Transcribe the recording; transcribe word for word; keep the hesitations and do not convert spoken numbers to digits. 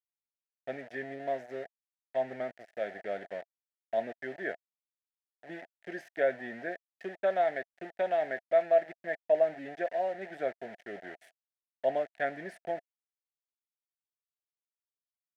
Hani Cem Yılmaz'da Fundamentals'taydı galiba. Anlatıyordu ya. Bir turist geldiğinde Sultanahmet, Sultanahmet ben var gitmek falan deyince aa ne güzel konuşuyor diyoruz. Ama kendiniz kon